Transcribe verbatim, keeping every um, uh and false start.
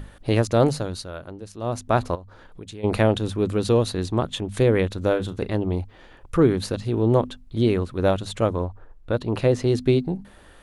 He has done so, sir, and this last battle, which he encounters with resources much inferior to those of the enemy, proves that he will not yield without a struggle. But in case he is beaten,